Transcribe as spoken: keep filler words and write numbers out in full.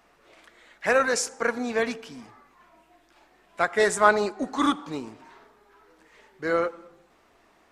Herodes první veliký, také zvaný Ukrutný, byl